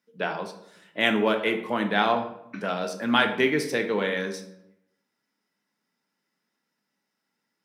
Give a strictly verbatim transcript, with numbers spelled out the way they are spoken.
DAOs and what ApeCoin DAO does. And my biggest takeaway is